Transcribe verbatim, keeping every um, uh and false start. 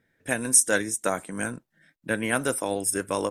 Independent studies document that Neanderthals developed